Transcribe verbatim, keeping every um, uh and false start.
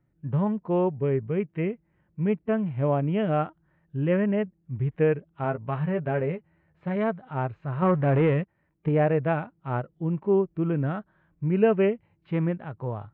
ᱰᱷᱚᱝ ᱠᱚ ᱵᱟᱹᱭ ᱵᱟᱹᱭᱛᱮ ᱢᱤᱫᱴᱟᱝ ᱦᱮᱣᱟᱱᱤᱭᱟᱹ ᱟᱜ ᱞᱮᱣᱮᱱᱮᱫ ᱵᱷᱤᱛᱟᱹᱨ ᱟᱨ ᱵᱟᱦᱨᱮ ᱫᱟᱲᱮ, ᱥᱟᱭᱟᱫ ᱟᱨ ᱥᱟᱦᱟᱣ ᱫᱟᱲᱮᱭ ᱛᱮᱭᱟᱨ ᱮᱫᱟ ᱟᱨ ᱩᱱᱠᱩ ᱛᱩᱞᱚᱱᱟ ᱢᱤᱞᱟᱹᱣᱮ ᱪᱮᱢᱮᱫ ᱟᱠᱚᱣᱟ ᱾